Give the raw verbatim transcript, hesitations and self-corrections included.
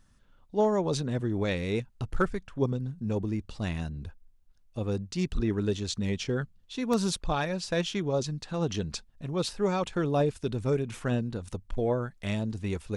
Laura was in every way a perfect woman nobly planned. Of a deeply religious nature, she was as pious as she was intelligent, and was throughout her life the devoted friend of the poor and the afflicted.